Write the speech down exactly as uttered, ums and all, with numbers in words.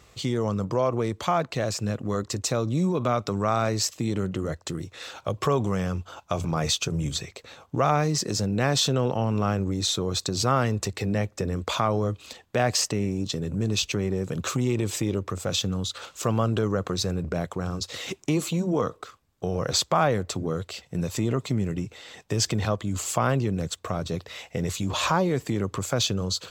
here on the Broadway Podcast Network to tell you about the Rise Theater Directory, a program of Maestro Music. Rise is a national online resource designed to connect and empower backstage and administrative and creative theater professionals from underrepresented backgrounds. If you work or aspire to work in the theater community, this can help you find your next project. And if you hire theater professionals,